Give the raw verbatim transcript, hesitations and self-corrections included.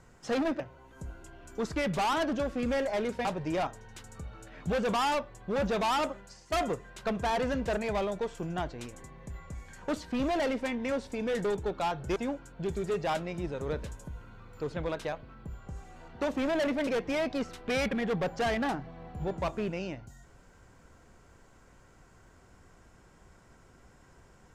सही में। उसके बाद जो फीमेल एलिफेंट दिया वो जवाब वो जवाब सब कंपैरिजन करने वालों को सुनना चाहिए। उस फीमेल एलिफेंट ने उस फीमेल डॉग को कहा, देती हूं जो तुझे जानने की जरूरत है। तो उसने बोला क्या? तो फीमेल एलिफेंट कहती है कि इस पेट में जो बच्चा है ना वो पपी नहीं है,